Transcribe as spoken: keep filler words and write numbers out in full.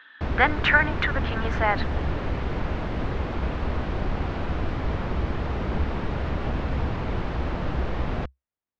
Then turning to the king he said,